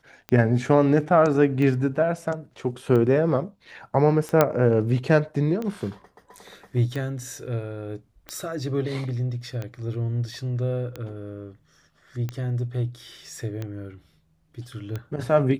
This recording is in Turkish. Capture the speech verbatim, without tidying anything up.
Yani şu an ne tarza girdi dersen çok söyleyemem. Ama mesela e, Weekend dinliyor musun? Weekend e, sadece böyle en bilindik şarkıları. Onun dışında e, Weekend'i pek sevemiyorum bir türlü. Mesela